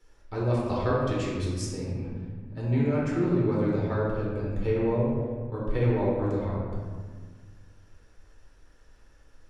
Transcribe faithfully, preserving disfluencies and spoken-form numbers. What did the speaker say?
I left the harp to choose its theme, and knew not truly whether the harp had been Peiwoh, or Peiwoh were the harp.